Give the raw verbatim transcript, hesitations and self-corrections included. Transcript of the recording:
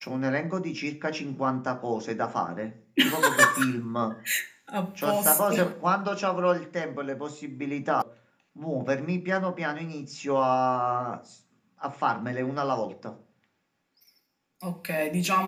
C'ho un elenco di circa cinquanta cose da fare, tipo proprio film. A C'ho sta cosa, posto. quando ci avrò il tempo e le possibilità, muovermi piano piano inizio a, a farmele una alla volta. Ok, diciamo